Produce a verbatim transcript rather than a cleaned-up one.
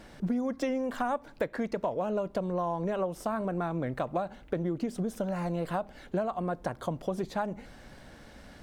วิวจริงครับแต่คือจะบอกว่าเราจำลองเนี่ยเราสร้างมันมาเหมือนกับว่าเป็นวิวที่สวิตเซอร์แลนด์ไงครับแล้วเราเอามาจัดคอมโพสิชัน